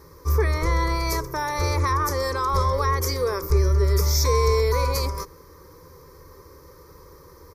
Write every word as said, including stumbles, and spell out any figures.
Pretty if I had it all, why do I feel this shitty?